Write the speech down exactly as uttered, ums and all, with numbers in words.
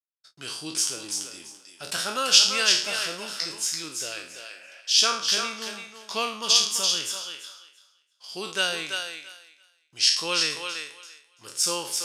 מחוץ ללימודים. התחנה השנייה הייתה חנות לציוד דייג. שם קנינו כל מה שצריך. חוט דייג, משקולת, מצוף,